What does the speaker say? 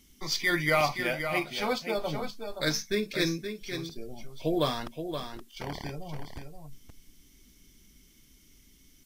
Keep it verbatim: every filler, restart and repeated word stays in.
Scared you off. Scared you off. Hey, yeah. Show us the other one. I was thinking. I was thinking. Hold on. Hold on. Show us the other one. Show us the other one.